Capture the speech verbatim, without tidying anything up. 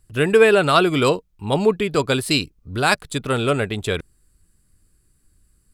రెండువేల నాలుగులో మమ్ముట్టితో కలిసి బ్లాక్ చిత్రంలో నటించారు.